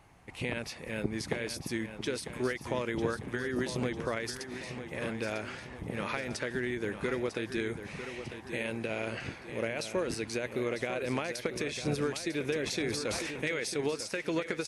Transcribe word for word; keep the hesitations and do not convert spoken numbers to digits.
I can't, and these guys do just great quality work, very reasonably priced, and uh, you know, high integrity. They're good at what they do, and uh, what I asked for is exactly what I got, and my expectations were exceeded there too. So anyway, so let's take a look at this.